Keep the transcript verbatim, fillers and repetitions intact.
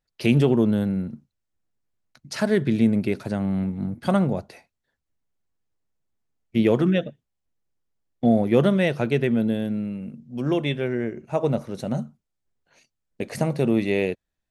개인적으로는 차를 빌리는 게 가장 편한 것 같아. 이 여름에 어 여름에 가게 되면은 물놀이를 하거나 그러잖아. 네, 그 상태로 이제